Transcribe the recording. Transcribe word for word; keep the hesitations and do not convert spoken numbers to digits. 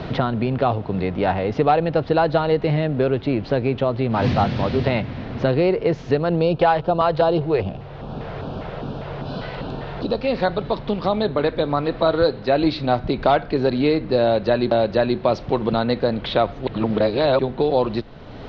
छानबीन का हुक्म दे दिया है। इसी बारे में तफसीलात जान लेते हैं। ब्यूरो चीफ सगीर चौधरी हमारे साथ मौजूद हैं। सगीर, इस ज़िमन में क्या अहकाम जारी हुए हैं? कि देखें, खैबर पख्तूनख्वा में बड़े पैमाने पर जाली शिनाख्ती कार्ड के जरिए जाली जाली पासपोर्ट बनाने का इंकशाफ रह गया है क्योंकि और